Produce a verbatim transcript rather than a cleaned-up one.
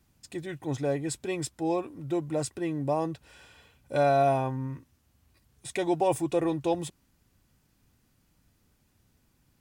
ett utgångsläge, springspår, dubbla springband, eh, ska gå barfota runt om.